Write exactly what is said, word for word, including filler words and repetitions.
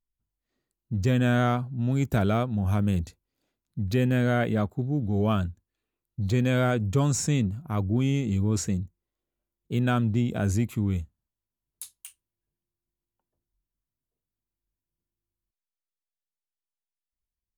General Murtala Mohammed, General Yakubu Gowon, General Johnson Aguiyi-Ironsin, Nnamdi Azikiwe.